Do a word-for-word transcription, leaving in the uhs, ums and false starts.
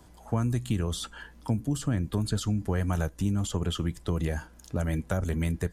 Juan de Quirós compuso entonces un poema latino sobre su victoria, lamentablemente